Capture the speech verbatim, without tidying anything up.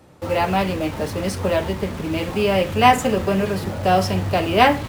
El programa de alimentación escolar desde el primer día de clase, los buenos resultados en calidad.